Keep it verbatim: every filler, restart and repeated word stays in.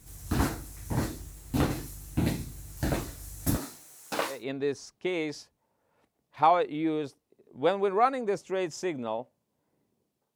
In this case, how it used, when we're running this trade signal,